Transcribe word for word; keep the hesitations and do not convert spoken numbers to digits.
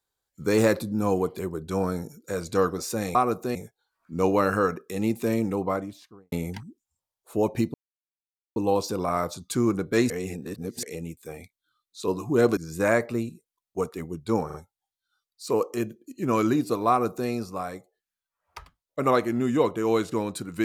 They had to know what they were doing, as Dirk was saying. A lot of things. Nobody heard anything. Nobody screamed. Four people lost their lives. Two in the base area didn't say anything. So whoever exactly what they were doing. So it, you know, it leads to a lot of things like, I know, like in New York, they always go into the video.